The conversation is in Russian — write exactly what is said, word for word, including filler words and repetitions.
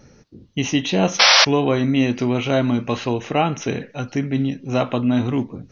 И сейчас слово имеет уважаемый посол Франции от имени Западной группы.